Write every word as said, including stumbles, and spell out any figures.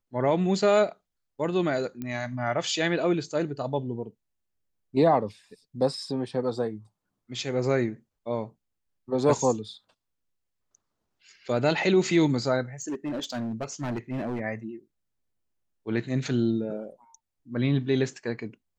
مروان موسى برضه ما يعني ما يعرفش يعمل قوي الستايل بتاع بابلو برضه. يعرف بس مش هيبقى زيه. مش هيبقى زيه اه. هيبقى زيه بس خالص. فده الحلو فيهم، بس أنا بحس الاثنين قشطه يعني، بسمع الاثنين قوي عادي، والاثنين في ال- مالين البلاي ليست كده كده.